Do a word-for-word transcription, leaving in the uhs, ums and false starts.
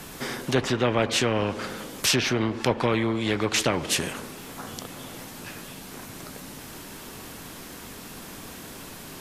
decydować o przyszłym pokoju i jego kształcie.